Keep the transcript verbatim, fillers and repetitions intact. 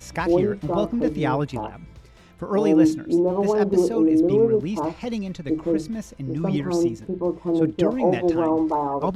Scott here, and welcome to Theology Lab. For early listeners, this episode is being released heading into the Christmas and New Year season. So during that time, I'll